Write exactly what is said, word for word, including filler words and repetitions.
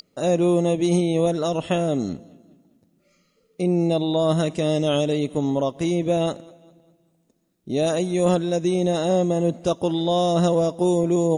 تسألون به والأرحام إن الله كان عليكم رقيبا. يا أيها الذين آمنوا اتقوا الله وقولوا